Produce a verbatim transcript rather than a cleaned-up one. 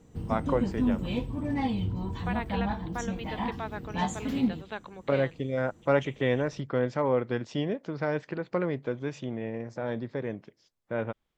Macol se llama. Para que las palomitas, ¿qué pasa con las palomitas? O sea, como Para quedan. que, la- para que queden así con el sabor del cine. Tú sabes que las palomitas de cine saben diferentes. O sea,